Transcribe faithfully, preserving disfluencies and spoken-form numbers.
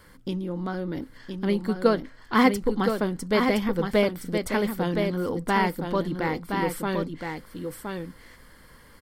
in your moment. In I mean, good moment. God, I had I mean, to put my God, phone to bed. They have a bed for the telephone and a little bag, a body bag for your phone.